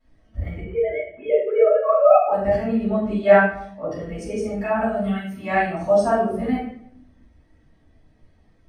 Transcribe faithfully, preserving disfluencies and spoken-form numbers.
Puente Genil y Montilla, o treinta y seis en Cabra, Doña Mencía, Hinojosa, Lucene.